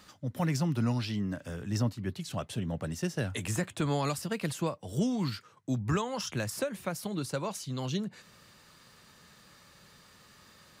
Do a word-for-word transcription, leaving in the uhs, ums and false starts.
On prend l'exemple de l'angine. Euh, les antibiotiques sont absolument pas nécessaires. Exactement. Alors c'est vrai qu'elle soit rouge ou blanche, la seule façon de savoir si une angine